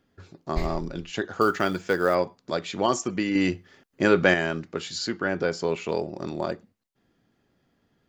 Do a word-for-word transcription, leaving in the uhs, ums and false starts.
um, and tr- her trying to figure out, like, she wants to be in a band, but she's super antisocial and like